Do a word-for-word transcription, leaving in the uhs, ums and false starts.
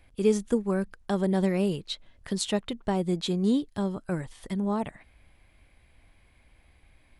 It is the work of another age, constructed by the Jinni of earth and water.